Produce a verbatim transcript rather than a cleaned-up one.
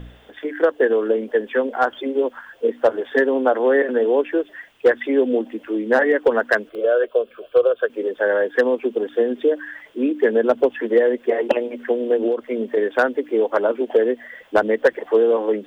cifra, pero la intención ha sido establecer una rueda de negocios que ha sido multitudinaria con la cantidad de constructoras a quienes agradecemos su presencia y tener la posibilidad de que hayan hecho un networking interesante que ojalá supere la meta que fue de los